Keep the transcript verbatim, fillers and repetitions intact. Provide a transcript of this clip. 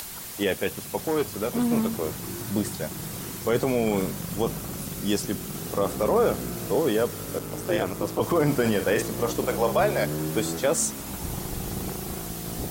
и опять успокоиться, да, то есть, mm-hmm. ну, такое быстрое. Поэтому вот если про второе, то я так постоянно спокоен, то нет. А если про что-то глобальное, то сейчас